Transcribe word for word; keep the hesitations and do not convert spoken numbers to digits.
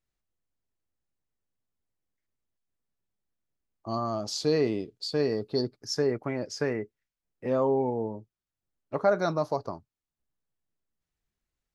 Ah, sei, sei, aquele, sei, conhe, sei. É o, é o cara grandão fortão.